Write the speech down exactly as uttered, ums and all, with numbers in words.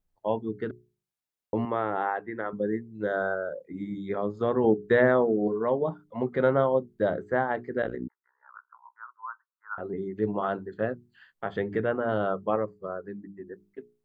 صحابي وكده، هم قاعدين عمالين آه، يهزروا وبتاع ونروح، ممكن انا اقعد ساعة كده ألم على يلموا عني، فاهم؟ عشان كده انا بعرف الم الدنيا كده.